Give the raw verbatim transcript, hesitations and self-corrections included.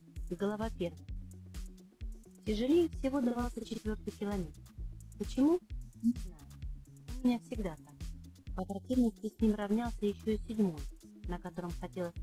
Глава первая. Тяжелее всего давался четвертый километр. Почему? Не знаю. У меня всегда так. По противности с ним равнялся еще и седьмой, на котором хотелось